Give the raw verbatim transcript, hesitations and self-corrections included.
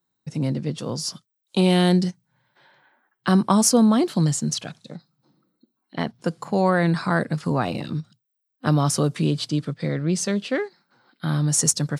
birthing individuals. And I'm also a mindfulness instructor at the core and heart of who I am. I'm also a P H D prepared researcher, um, assistant professor.